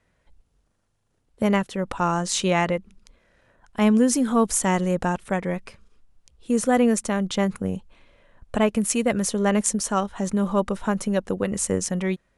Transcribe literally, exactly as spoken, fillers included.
Then after a pause, she added, I am losing hope sadly about Frederick. He is letting us down gently, but I can see that Mister Lennox himself has no hope of hunting up the witnesses under